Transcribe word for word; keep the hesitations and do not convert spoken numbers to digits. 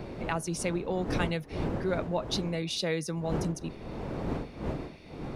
As you say, we all kind of grew up watching those shows and wanting to be